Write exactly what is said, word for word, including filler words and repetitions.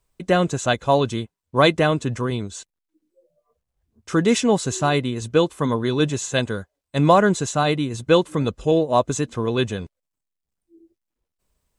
Right down to psychology, right down to dreams. Traditional society is built from a religious center, and modern society is built from the pole opposite to religion.